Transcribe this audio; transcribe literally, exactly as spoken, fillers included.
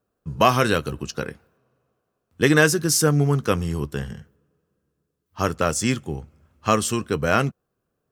باہر جا کر کچھ کریں۔ لیکن ایسے قصے عموماً کم ہی ہوتے ہیں۔ ہر تاثیر کو ہر سر کے بیان